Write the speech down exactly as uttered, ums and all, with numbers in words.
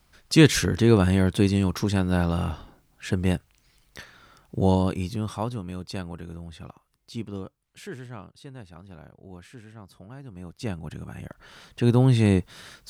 戒尺这个玩意儿最近又出现在了身边，我已经好久没有见过这个东西了，记不得。事实上，现在想起来，我事实上从来就没有见过这个玩意儿。这个东西